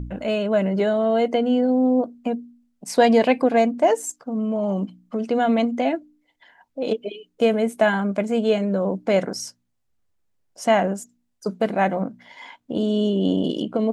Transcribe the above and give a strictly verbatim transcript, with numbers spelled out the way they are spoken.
Eh, bueno, yo he tenido eh, sueños recurrentes, como últimamente, eh, que me están persiguiendo perros. O sea, es súper raro. Y, y como